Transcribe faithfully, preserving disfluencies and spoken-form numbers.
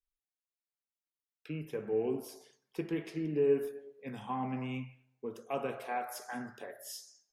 Peterbalds typically live in harmony with other cats and pets.